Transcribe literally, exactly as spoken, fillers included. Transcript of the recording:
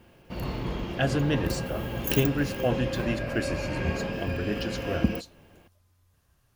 As a minister, King responded to these criticisms on religious grounds.